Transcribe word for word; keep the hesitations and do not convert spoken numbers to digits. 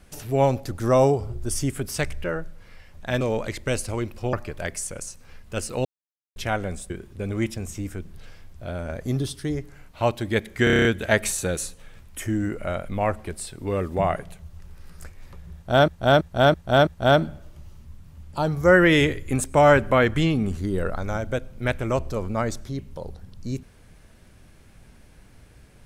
want to grow the seafood sector and also expressed how important market access. That's also a challenge to the Norwegian seafood uh, industry, how to get good access to uh, markets worldwide. Um, um, um, um, um, I'm very inspired by being here, and I bet, met a lot of nice people. Eat